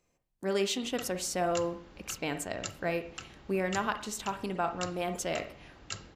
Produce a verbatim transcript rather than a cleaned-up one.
relationships are so expansive, right? We are not just talking about romantic